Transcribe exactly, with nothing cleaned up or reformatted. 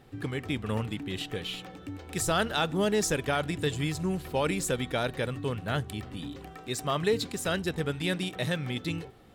Committee ਬਣਾਉਣ ਦੀ ਪੇਸ਼ਕਸ਼। ਕਿਸਾਨ ਆਗੂਆਂ ਨੇ ਸਰਕਾਰ ਦੀ ਤਜਵੀਜ਼ ਨੂੰ ਫੌਰੀ ਸਵੀਕਾਰ ਕਰਨ ਤੋਂ ਨਾ ਕੀਤੀ। ਇਸ ਮਾਮਲੇ 'ਚ ਕਿਸਾਨ ਜਥੇਬੰਦੀਆਂ ਦੀ ਅਹਿਮ ਮੀਟਿੰਗ